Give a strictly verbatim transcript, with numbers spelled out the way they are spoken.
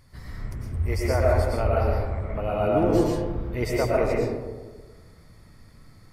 Esta es para la, para la luz, esta presión.